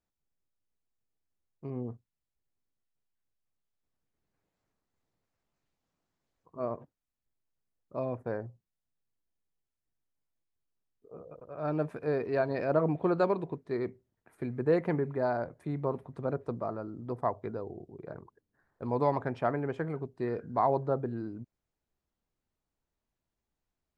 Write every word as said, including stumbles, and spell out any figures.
امم. اه. اه فاهم. انا في يعني رغم كل ده برضو كنت في البدايه كان بيبقى في برضو كنت برتب على الدفعه وكده، ويعني الموضوع ما كانش عامل لي مشاكل، كنت بعوض ده